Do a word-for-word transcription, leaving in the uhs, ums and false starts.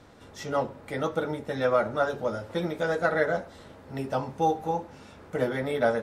sino que no permiten llevar una adecuada técnica de carrera ni tampoco prevenir adecuadamente